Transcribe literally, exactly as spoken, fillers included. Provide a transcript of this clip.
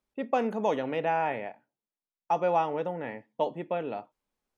พี่เปิ้ลเขาบอกยังไม่ได้อ่ะเอาไปวางไว้ตรงไหนโต๊ะพี่เปิ้ลเหรอ